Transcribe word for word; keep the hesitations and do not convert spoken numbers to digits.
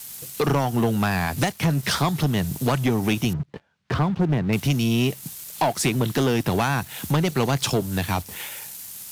รองลงมา that can complement what you're reading complement ในที่นี้ออกเสียงเหมือนกันเลยแต่ว่าไม่ได้แปลว่าชมนะครับ